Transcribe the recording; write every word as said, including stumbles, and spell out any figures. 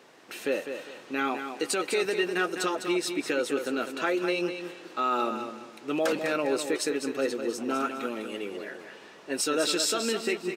fit. Now, it's okay that it didn't have the top piece because with enough tightening, um, the MOLLE panel was fixated in place. It was not going anywhere. And so that's just something to take